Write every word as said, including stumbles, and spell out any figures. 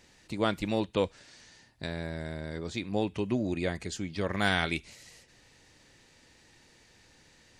tutti quanti molto, eh, così, molto duri anche sui giornali.